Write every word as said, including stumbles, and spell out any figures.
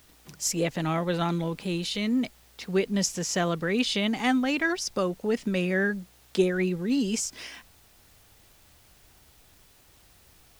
C F N R was on location to witness the celebration and later spoke with Mayor Gary Reese